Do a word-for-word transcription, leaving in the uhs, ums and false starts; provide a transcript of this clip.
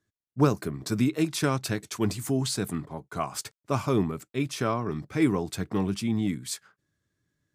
Welcome to the H R Tech twenty-four seven podcast, the home of H R and payroll technology news.